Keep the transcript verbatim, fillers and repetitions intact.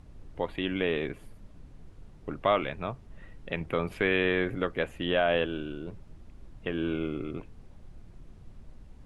posibles culpables, ¿no? Entonces lo que hacía el, el,